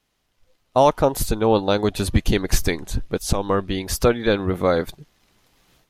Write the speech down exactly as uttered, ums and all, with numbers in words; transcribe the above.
All Costanoan languages became extinct, but some are being studied and revived.